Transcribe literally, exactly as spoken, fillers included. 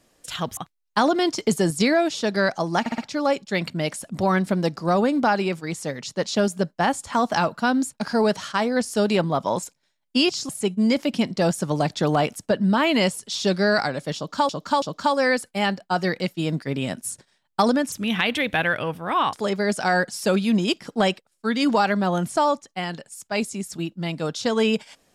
helps. Element is a zero-sugar electrolyte drink mix born from the growing body of research that shows the best health outcomes occur with higher sodium levels. Each significant dose of electrolytes, but minus sugar, artificial colors, and other iffy ingredients. Elements me hydrate better overall. Flavors are so unique, like fruity watermelon salt and spicy sweet mango chili.